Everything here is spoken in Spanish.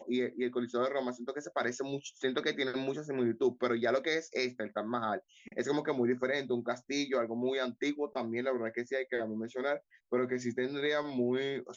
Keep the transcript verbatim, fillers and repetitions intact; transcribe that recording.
y, y el Coliseo de Roma, siento que se parece mucho, siento que tienen mucha similitud, pero ya lo que es este, el Taj Mahal, es como que muy diferente, un castillo, algo muy antiguo también, la verdad que sí hay que mencionar, pero que sí tendría muy,